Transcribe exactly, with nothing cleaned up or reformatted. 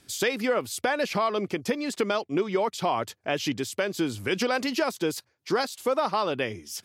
Savior of Spanish Harlem continues to melt New York's heart as she dispenses vigilante justice dressed for the holidays.